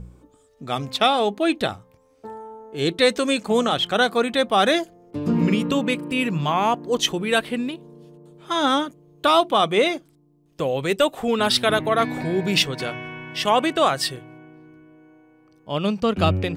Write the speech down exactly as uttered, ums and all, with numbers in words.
গামছা ও পইটা এতে তুমি খুন আস্কারা করিতে পারে? মৃত ব্যক্তির মাপ ও ছবি রাখেননি? হ্যাঁ, তাও পাবে। তবে তো খুন আস্কারা করা খুবই সোজা, সবই তো আছে। অনন্তর কাঁপতেন